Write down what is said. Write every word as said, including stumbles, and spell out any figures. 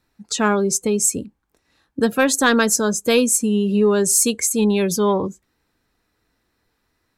Charlie Stacy. The first time I saw Stacy, he was sixteen years old.